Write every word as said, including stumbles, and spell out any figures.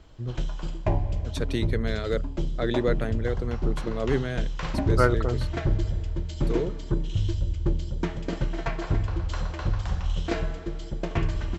अच्छा ठीक है, मैं अगर अगली बार टाइम मिलेगा तो मैं पूछ लूँगा, अभी मैं स्पेशली तो